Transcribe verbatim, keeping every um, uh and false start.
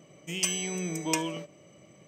നീയുമ്പോൾ